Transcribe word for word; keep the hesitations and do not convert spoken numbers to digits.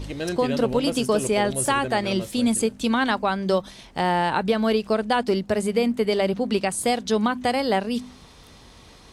Lo scontro politico si è alzata nel fine settimana quando eh, abbiamo ricordato il Presidente della Repubblica Sergio Mattarella